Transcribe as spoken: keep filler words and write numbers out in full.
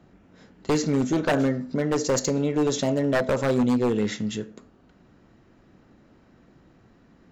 This mutual commitment is testimony to the strength and depth of our unique relationship.